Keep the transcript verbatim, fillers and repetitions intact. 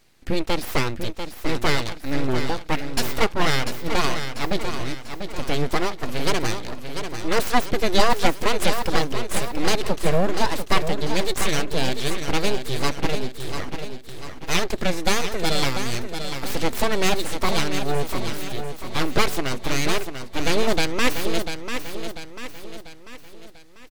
più interessanti in Italia, nel mondo, per estrapolare idee, abitudini che ti aiutano a vivere meglio. Il nostro ospite di oggi è Francesco Balduzzi, un medico chirurgo esperto di medicina anti-aging preventiva e predittiva. È anche presidente dell'AMI, Associazione Medici Italiani Evoluzionisti. È un personal trainer ed è uno dei massimi